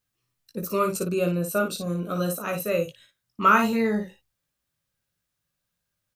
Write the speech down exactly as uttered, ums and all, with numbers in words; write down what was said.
It's going to be an assumption unless I say, my hair